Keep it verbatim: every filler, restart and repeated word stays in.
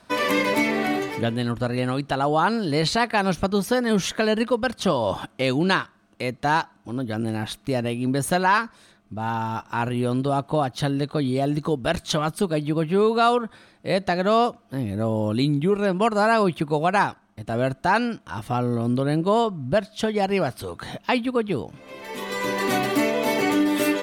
Ganden urtarriaren hogeita lauan, Lesakan ospatu zen Euskal Herriko Bertso eguna. Eta, bueno, joan astian egin bezala, ba, Arriondoako atxaldeko jaialdiko bertso batzuk aituko jugu gaur, eta gero, eh, gero Linjurren bordara goituko gara. Eta bertan, afal ondorengo bertso jarri batzuk. Aituko jugu.